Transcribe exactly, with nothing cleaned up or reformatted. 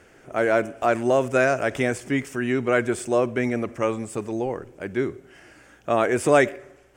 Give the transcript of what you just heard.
I, I, I love that. I can't speak for you, but I just love being in the presence of the Lord. I do. Uh, it's like